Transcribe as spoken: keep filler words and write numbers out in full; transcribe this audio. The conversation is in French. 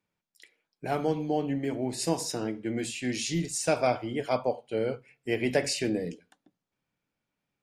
L'amendement numéro cent cinq de Monsieur Gilles Savary, rapporteur, est rédactionnel.